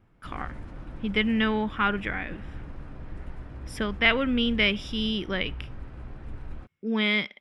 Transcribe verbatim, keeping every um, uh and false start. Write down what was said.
car. He didn't know how to drive. So that would mean that he like went